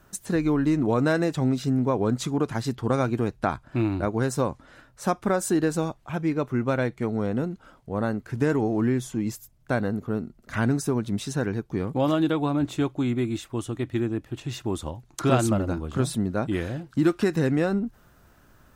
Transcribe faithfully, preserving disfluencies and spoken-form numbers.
패스트트랙에 올린 원안의 정신과 원칙으로 다시 돌아가기로 했다라고 음. 해서 사 플러스 일에서 합의가 불발할 경우에는 원안 그대로 올릴 수 있다는 그런 가능성을 지금 시사를 했고요. 원안이라고 하면 지역구 이백이십오 석에 비례대표 칠십오 석 그 안 말하는 거죠. 그렇습니다. 예. 이렇게 되면